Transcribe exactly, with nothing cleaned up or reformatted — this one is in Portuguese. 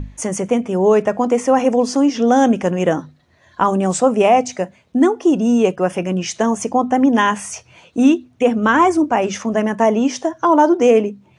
novecentos e setenta e oito, aconteceu a Revolução Islâmica no Irã. A União Soviética não queria que o Afeganistão se contaminasse e ter mais um país fundamentalista ao lado dele.